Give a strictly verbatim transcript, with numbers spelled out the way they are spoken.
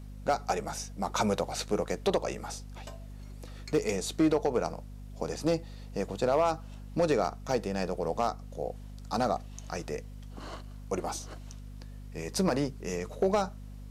があります。まあ、カムとかスプロケットとか言います。はい、で、えー、スピードコブラの方ですね。えー、こちらは文字が書いていないところがこう穴が開いております。えー、つまり、えー、ここが